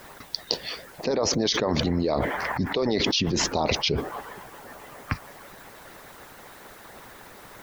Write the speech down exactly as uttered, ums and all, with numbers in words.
Teraz mieszkam w nim ja i to niech ci wystarczy.